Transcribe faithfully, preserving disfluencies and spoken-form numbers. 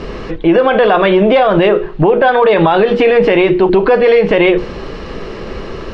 இது மட்டும் இல்லாமல் இந்தியா வந்து பூட்டானுடைய மகிழ்ச்சியிலும் சரி துக்கத்திலையும் சரி